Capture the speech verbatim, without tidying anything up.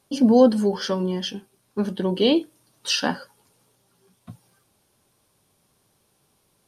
Ich było dwóch żołnierzy, w drugiej - trzech.